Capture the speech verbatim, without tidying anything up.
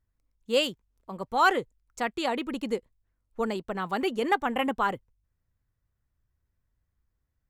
ஏய், அங்க பாரு, சட்டி அடி பிடிக்குது. உன்ன இப்ப நான் வந்து என்ன பண்றேன்னு பாரு.